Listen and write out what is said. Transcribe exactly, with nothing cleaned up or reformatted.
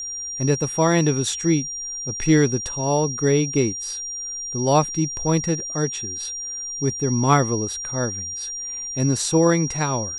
and at the far end of a street appear the tall grey gates, the lofty pointed arches with their marvellous carvings, and the soaring tower